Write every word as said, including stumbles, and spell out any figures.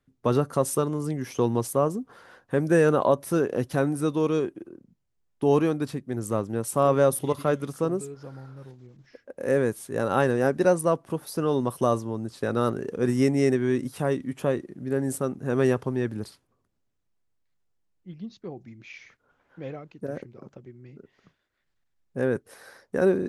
Bacak kaslarınızın güçlü olması lazım. Hem de yani atı e, kendinize doğru doğru yönde çekmeniz lazım. Yani sağa veya Evet, sola geriye kaydırırsanız sıkıldığı zamanlar oluyormuş. evet yani aynen yani biraz daha profesyonel olmak lazım onun için. Yani hani öyle yeni yeni böyle iki ay üç ay bilen insan hemen yapamayabilir. İlginç bir hobiymiş. Merak ettim Ya, şimdi ata binmeyi. evet. Yani